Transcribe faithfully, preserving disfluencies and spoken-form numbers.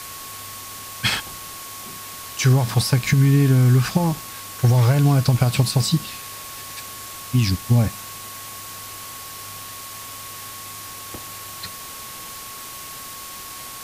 Tu veux voir pour s'accumuler le, le froid, pour voir réellement la température de sortie. Oui, je pourrais.